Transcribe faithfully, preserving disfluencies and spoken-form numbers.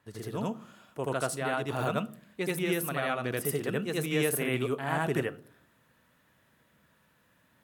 പോഡ്കാസ്റ്റിന്റെ ആദ്യ ഭാഗം S B S Malayalam വെബ്സൈറ്റിലും എസ് ബി എസ് റേഡിയോ ആപ്പിലും